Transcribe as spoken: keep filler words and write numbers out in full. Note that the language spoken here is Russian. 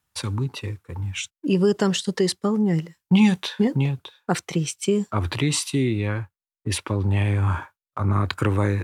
событие, конечно. И вы там что-то исполняли? Нет, нет. нет. А в Тристии? А в Тристии я исполняю... Она открывает,